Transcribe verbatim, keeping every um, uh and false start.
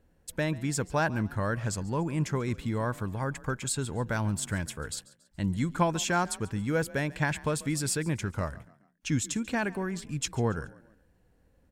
Spank Visa Platinum Card has a low intro A P R for large purchases or balance transfers. And you call the shots with the U S Bank Cash Plus Visa Signature Card. Choose two categories each quarter.